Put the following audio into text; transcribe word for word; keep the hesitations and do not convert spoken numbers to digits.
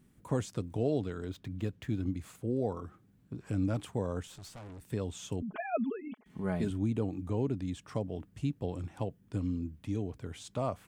Of course, the goal there is to get to them before, and that's where our society fails so badly, right. is we don't go to these troubled people and help them deal with their stuff.